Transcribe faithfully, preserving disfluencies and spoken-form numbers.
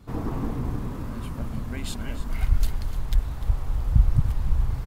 There's fucking Reese now.